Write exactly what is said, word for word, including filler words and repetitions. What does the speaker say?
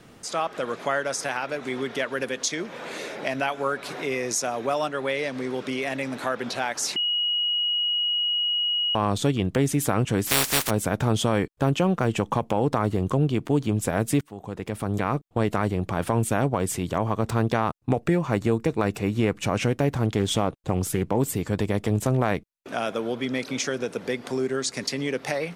Stop that required us to have it, we would get rid of it too. And that work is uh, well underway, and we will be ending the carbon tax. 話雖然卑斯省取消消費者碳稅，但將繼續確保大型工業污染者支付佢哋嘅份額，為大型排放者維持有效嘅碳價。目標係要激勵企業採取低碳技術，同時保持佢哋嘅競爭力。Uh, that we'll be making sure that the big polluters continue to pay,